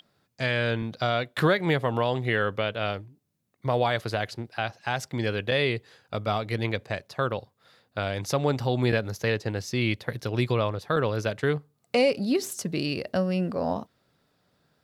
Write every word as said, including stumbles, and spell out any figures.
And uh, correct me if I'm wrong here, but uh, my wife was asking, asking me the other day about getting a pet turtle. Uh, and someone told me that in the state of Tennessee, it's illegal to own a turtle. Is that true? It used to be illegal.